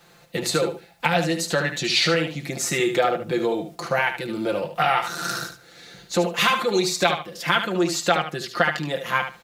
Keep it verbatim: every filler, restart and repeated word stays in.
And so as it started to shrink, you can see it got a big old crack in the middle. Ugh. So how can we stop this? How can we stop this cracking that hap-